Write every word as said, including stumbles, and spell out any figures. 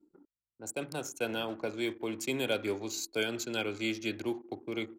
Następna scena ukazuje policyjny radiowóz stojący na rozjeździe dróg, po których